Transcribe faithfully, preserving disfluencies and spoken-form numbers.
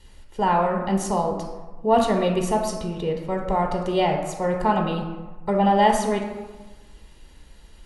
Flour and salt. Water may be substituted for part of the eggs for economy, or when a lacerated